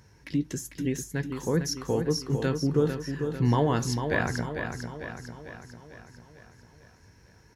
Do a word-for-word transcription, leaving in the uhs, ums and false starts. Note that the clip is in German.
Mitglied des Dresdner Kreuzkorps unter Rudolf Mauersberger.